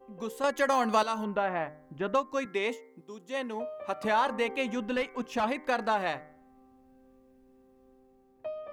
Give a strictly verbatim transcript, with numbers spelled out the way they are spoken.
ਗੁੱਸਾ ਚੜ੍ਹਾਉਣ ਵਾਲਾ ਹੁੰਦਾ ਹੈ ਜਦੋਂ ਕੋਈ ਦੇਸ਼ ਦੂਜੇ ਨੂੰ ਹਥਿਆਰ ਦੇ ਕੇ ਯੁੱਧ ਲਈ ਉਤਸ਼ਾਹਿਤ ਕਰਦਾ ਹੈ।